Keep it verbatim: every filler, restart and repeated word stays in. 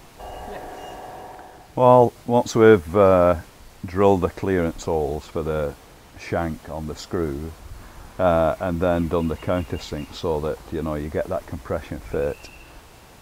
Well, once we've uh, drilled the clearance holes for the shank on the screw uh, and then done the countersink so that, you know, you get that compression fit,